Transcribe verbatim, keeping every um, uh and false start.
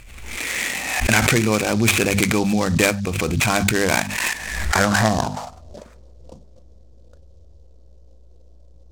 And I pray, Lord, I wish that I could go more in depth, but for the time period, I, I don't have.